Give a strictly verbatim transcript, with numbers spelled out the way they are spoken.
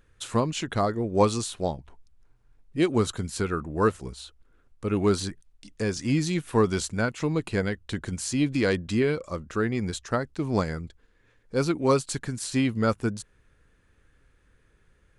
from Chicago was a swamp. It was considered worthless, but it was as easy for this natural mechanic to conceive the idea of draining this tract of land as it was to conceive methods